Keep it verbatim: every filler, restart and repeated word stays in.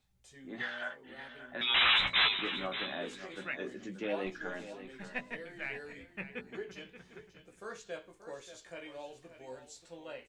to uh, and get milk and eggs. It's a daily occurrence. Very, very rigid. The first step, of course, is cutting all of the boards to length.